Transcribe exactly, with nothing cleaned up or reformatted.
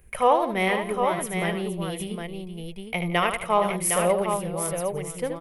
Call a man who wants money needy, and not call him so when he wants wisdom?